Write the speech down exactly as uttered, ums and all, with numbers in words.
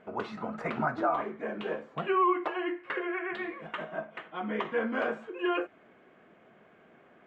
The way she's gonna take my job. I made that mess. What? You did, King. I made that mess. Yes.